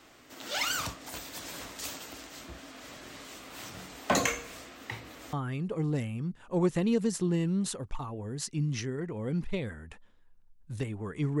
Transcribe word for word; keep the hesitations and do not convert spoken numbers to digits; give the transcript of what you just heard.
Blind or lame, or with any of his limbs or powers injured or impaired. They were erased.